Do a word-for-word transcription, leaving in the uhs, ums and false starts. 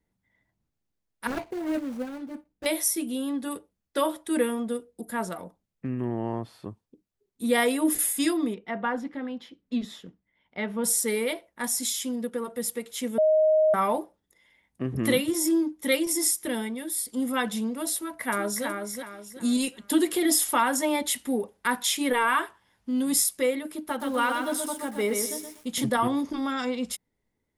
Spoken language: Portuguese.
aterrorizando, perseguindo, torturando o casal. Nossa. E aí o filme é basicamente isso. É você assistindo pela perspectiva do casal, uhum. três, in, três estranhos invadindo a sua casa, casa, casa e casa. Tudo que eles fazem é, tipo, atirar no espelho que tá do, tá do lado, lado da sua, da sua cabeça, cabeça e te dá um, uma... E te